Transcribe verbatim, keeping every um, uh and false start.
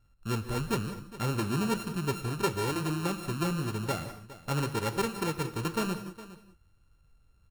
என் பையன் அவங்க யூனிவர்சிட்டியில சொல்ற வேலையெல்லாம் செய்யாம இருந்தா அவனுக்கு ரெஃபரன்ஸ் லெட்டர் கொடுக்காம